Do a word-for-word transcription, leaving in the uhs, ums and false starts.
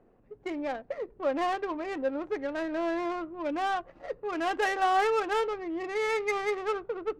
จริงอ่ะหัวหน้าดูไม่เห็นจะรู้สึกอะไรเลยหัวหน้าหัวหน้าใจร้ายหัวหน้าทำอย่างนี้ได้ยังไง